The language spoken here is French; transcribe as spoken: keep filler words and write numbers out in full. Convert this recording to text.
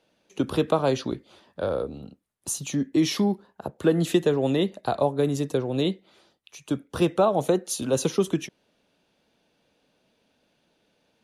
tu te prépares à échouer. Euh, si tu échoues à planifier ta journée, à organiser ta journée, tu te prépares en fait, la seule chose que tu